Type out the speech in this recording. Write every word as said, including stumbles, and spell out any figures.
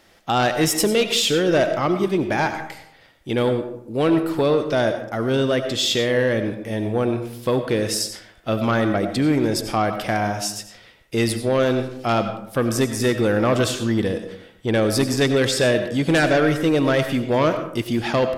uh, is to make sure that I'm giving back. You know, one quote that I really like to share and, and one focus of mine by doing this podcast is one uh, from Zig Ziglar, and I'll just read it. You know, Zig Ziglar said, "You can have everything in life you want if you help